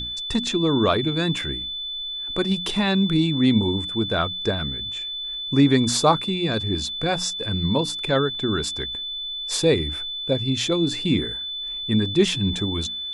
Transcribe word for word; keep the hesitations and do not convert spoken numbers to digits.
titular right of entry, but he can be removed without damage, leaving Saki at his best and most characteristic, save that he shows here, in addition to his